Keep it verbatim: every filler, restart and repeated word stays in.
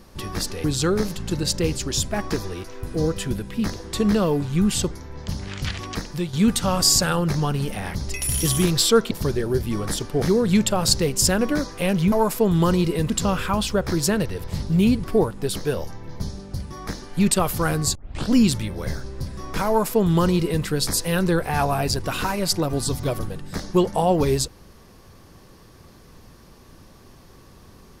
to the state, reserved to the states respectively or to the people, to know you support. The Utah Sound Money Act is being circulated for their review and support. Your Utah State Senator and your powerful moneyed Utah House Representative need to support this bill. Utah friends, please beware. Powerful moneyed interests and their allies at the highest levels of government will always